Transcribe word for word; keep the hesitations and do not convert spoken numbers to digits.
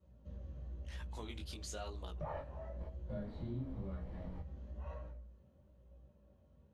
Oyunu kimse almadı. Her şeyi kolay.